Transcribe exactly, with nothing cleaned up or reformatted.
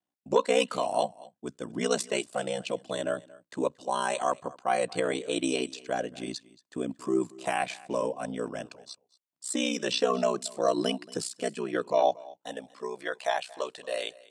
Book a call with the Real Estate Financial Planner to apply our proprietary eighty-eight strategies to improve cash flow on your rentals. See the show notes for a link to schedule your call and improve your cash flow today